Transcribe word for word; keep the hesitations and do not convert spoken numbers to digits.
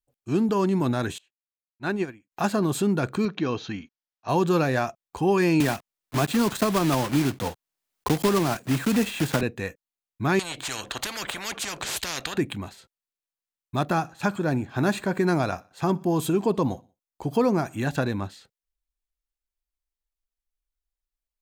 運動にもなるし、何より朝の澄んだ空気を吸い、青空や公園や街の草花を見ると、心がリフレッシュされて、毎日をとても気持ちよくスタートできます。また、桜に話しかけながら散歩をすることも、心が癒されます。